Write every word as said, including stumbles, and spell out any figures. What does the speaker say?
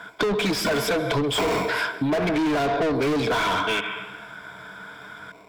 तो की सरसर धुन सुन मन गीला को मेल रहा।